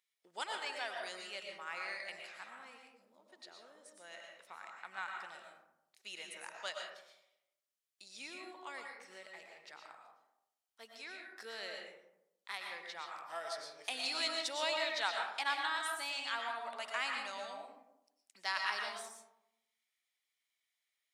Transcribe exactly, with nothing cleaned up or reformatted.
One of the things I really admire and kind of like a little bit jealous, but fine, I'm not going to feed into that. But you are good at your job. Like, you're good at your job. And you enjoy your job. And I'm not saying I want to work. Like, I know that I don't,